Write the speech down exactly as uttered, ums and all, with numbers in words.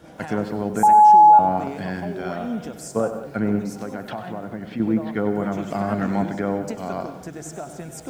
affected us a little bit. Uh, and, uh, but, I mean, like I talked about, I think a few weeks ago when I was on, or a month ago, uh,